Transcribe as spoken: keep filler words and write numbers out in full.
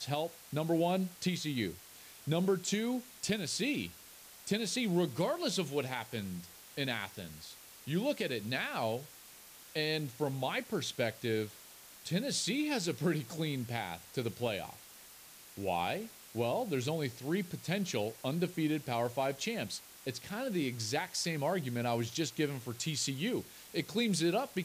help. Number one, T C U. Number two, Tennessee. Tennessee, regardless of what happened in Athens, you look at it now, and from my perspective, Tennessee has a pretty clean path to the playoff. Why? Well, there's only three potential undefeated Power Five champs. It's kind of the exact same argument I was just given for T C U. It cleans it up because